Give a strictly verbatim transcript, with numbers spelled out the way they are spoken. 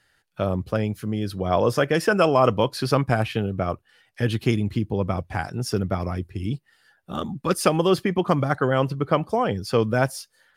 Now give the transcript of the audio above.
um, playing for me as well. It's like I send out a lot of books because I'm passionate about educating people about patents and about I P. Um, but some of those people come back around to become clients. So that's